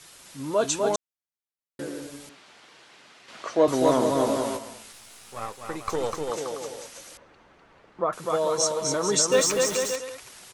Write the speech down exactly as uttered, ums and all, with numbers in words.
Much, Much more Club Alone. Wow, pretty cool. Rock Balls, Memory Stick.